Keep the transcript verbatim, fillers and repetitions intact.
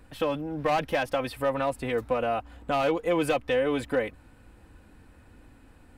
So broadcast obviously for everyone else to hear, but uh, no, it, it was up there. It was great.